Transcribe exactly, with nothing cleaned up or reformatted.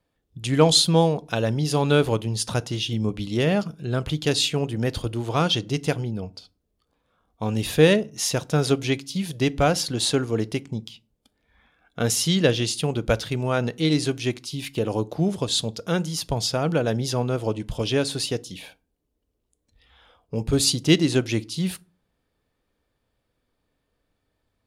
Du lancement à la mise en œuvre d'une stratégie immobilière, l'implication du maître d'ouvrage est déterminante. En effet, certains objectifs dépassent le seul volet technique. Ainsi, la gestion de patrimoine et les objectifs qu'elle recouvre sont indispensables à la mise en œuvre du projet associatif. On peut citer des objectifs